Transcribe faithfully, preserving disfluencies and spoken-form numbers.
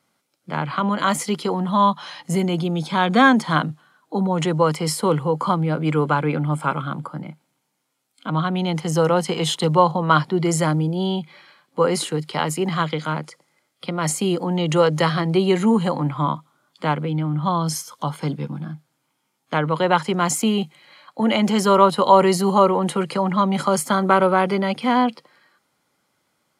در همان عصری که اونها زندگی می‌کردند هم او موجبات صلح و کامیابی رو برای اونها فراهم کنه. اما همین انتظارات اشتباه و محدود زمینی باعث شد که از این حقیقت که مسیح اون نجات دهنده روح اونها در بین اونهاست غافل بمونن. در واقع وقتی مسیح اون انتظارات و آرزوها رو اونطور که اونها میخواستن برآورده نکرد،